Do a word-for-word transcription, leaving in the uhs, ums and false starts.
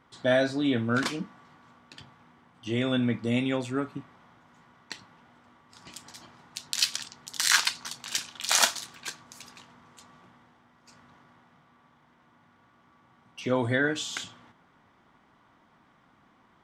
Spasley emerging. Jalen McDaniels rookie. Joe Harris.